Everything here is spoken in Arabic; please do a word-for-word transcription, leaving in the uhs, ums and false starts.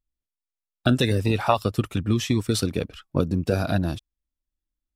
أنتج هذه الحلقة تركي البلوشي وفيصل جابر، وقدمتها أنا